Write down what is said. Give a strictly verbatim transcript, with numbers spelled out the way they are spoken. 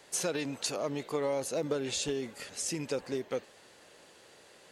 Szerint, amikor az emberiség szintet lépett